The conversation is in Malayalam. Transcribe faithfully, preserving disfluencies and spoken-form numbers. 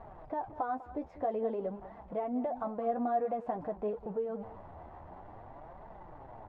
ഫാസ്റ്റ് പിച്ച് കളികളിലും രണ്ട് അമ്പയർമാരുടെ സംഘത്തെ ഉപയോഗി